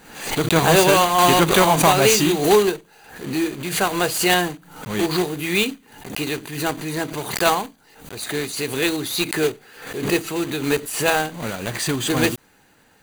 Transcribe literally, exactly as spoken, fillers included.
Docteur Alors, en, qui est docteur en, en pharmacie. Du rôle du, du pharmacien oui. aujourd'hui, qui est de plus en plus important, parce que c'est vrai aussi que le défaut de médecins... Voilà, l'accès aux soins...